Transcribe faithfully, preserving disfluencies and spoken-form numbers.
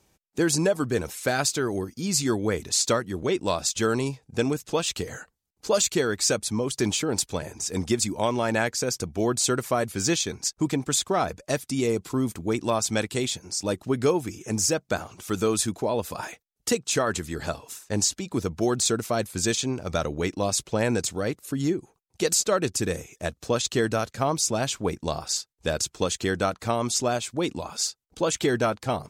There's never been a faster or easier way to start your weight loss journey than with PlushCare. PlushCare accepts most insurance plans and gives you online access to board-certified physicians who can prescribe F D A-approved weight loss medications like Wegovy and Zepbound for those who qualify. Take charge of your health and speak with a board-certified physician about a weight loss plan that's right for you. Get started today at plushcare.com slash weight loss. That's plushcare.com slash weight loss. plushcare.com